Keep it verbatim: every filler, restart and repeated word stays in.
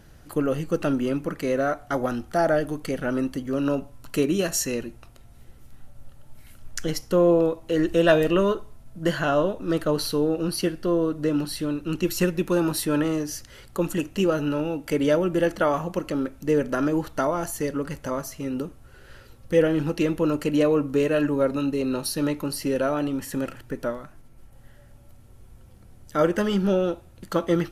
psicológico también, porque era aguantar algo que realmente yo no quería hacer. Esto, el, el haberlo dejado me causó un cierto de emoción, un cierto tipo de emociones conflictivas, ¿no? Quería volver al trabajo porque me, de verdad me gustaba hacer lo que estaba haciendo, pero al mismo tiempo no quería volver al lugar donde no se me consideraba ni se me respetaba. Ahorita mismo, en mis,